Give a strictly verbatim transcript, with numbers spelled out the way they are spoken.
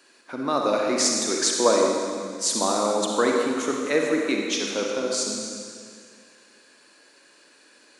Her mother hastened to explain, smiles breaking from every inch of her person.